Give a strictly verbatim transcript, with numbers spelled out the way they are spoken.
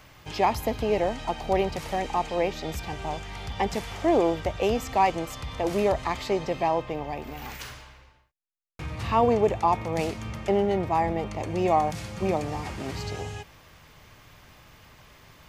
adjust the theatre according to current operations tempo, and to prove the A C E guidance that we are actually developing right now. How we would operate in an environment that we are, we are not used to.